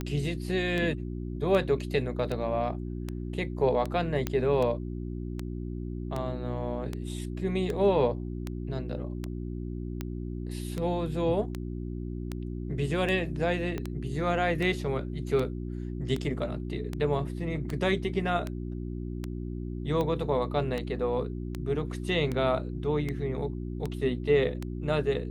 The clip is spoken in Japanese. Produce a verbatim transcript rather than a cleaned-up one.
技術どうやって起きてるのかとかは結構わかんないけど、あの仕組みをなんだろう想像ビジュアライザイビジュアライゼーションは一応できるかなっていう。でも普通に具体的な用語とかわかんないけど、ブロックチェーンがどういうふうに起きていて、なぜ